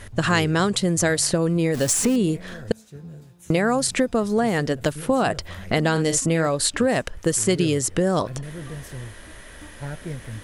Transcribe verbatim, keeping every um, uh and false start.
The high mountains are so near the sea, the narrow strip of land at the foot, and on this narrow strip, the city is built.